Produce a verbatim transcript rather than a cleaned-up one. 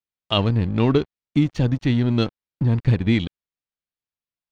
അവൻ എന്നോട് ഈ ചതി ചെയ്യുമെന്ന് ഞാൻ കരുതിയില്ല.